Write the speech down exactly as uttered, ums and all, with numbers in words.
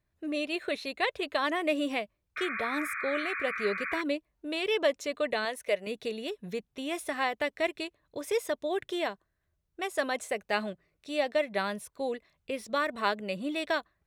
मेरी खुशी का ठिकाना नहीं है कि डांस स्कूल ने प्रतियोगिता में मेरे बच्चे को डांस करने के लिए वित्तीय सहायता करके उसे सपोर्ट किया। मैं समझ सकता हूँ कि अगर डांस स्कूल इस बार भाग नहीं लेगा,